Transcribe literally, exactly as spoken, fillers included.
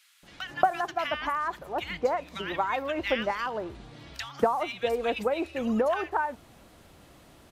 But enough about the past, let's get to the rivalry finale. Dolph Davis wasting no time